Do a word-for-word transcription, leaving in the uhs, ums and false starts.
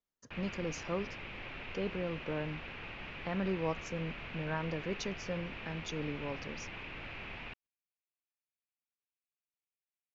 Nicholas Hoult, Gabriel Byrne, Emily Watson, Miranda Richardson and Julie Walters.